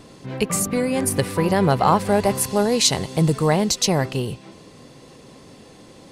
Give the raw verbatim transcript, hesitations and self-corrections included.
Experience the freedom of off-road exploration in the Grand Cherokee.